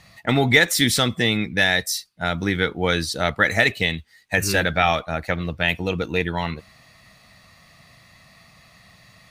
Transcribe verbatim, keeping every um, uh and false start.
And we'll get to something that uh, I believe it was uh, Brett Hedican had mm-hmm. said about uh, Kevin Labanc a little bit later on.